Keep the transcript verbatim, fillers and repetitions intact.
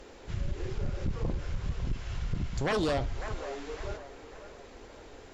Твоя.